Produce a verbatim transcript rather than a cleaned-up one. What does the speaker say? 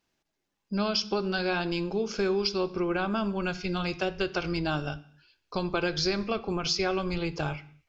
No es pot negar a ningú fer ús del programa amb una finalitat determinada, com per exemple comercial o militar.